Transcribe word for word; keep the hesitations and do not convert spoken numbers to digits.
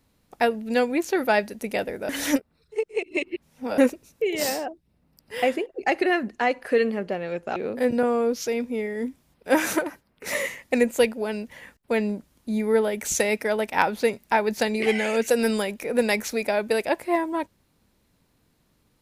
I no, we survived it together though. What? Yeah. I think I could have I couldn't have done it without you. Uh, no, same here. And it's like when when you were like sick or like absent, I would send you the notes, and then like the next week I would be like, okay, I'm not